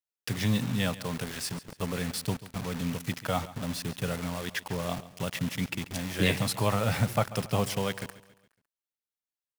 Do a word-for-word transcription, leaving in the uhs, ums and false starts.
Takže nie, nie o tom, takže si zoberiem vstup, alebo idem do fitka, dám si uterák na lavičku a tlačím činky. Hej, že nie. Je tam skôr faktor toho človeka,